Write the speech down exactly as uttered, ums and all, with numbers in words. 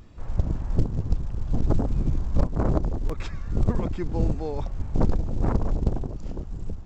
Rocky, Rocky Balboa.